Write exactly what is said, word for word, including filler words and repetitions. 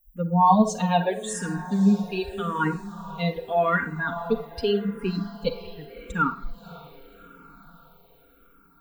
The walls average some thirty feet high and are about fifteen feet thick at the top.